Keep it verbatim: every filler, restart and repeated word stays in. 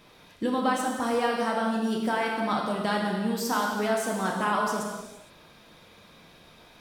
Lumabas ang pahayag habang hinihikayat ng mga otoridad ng New South Wales sa mga tao sa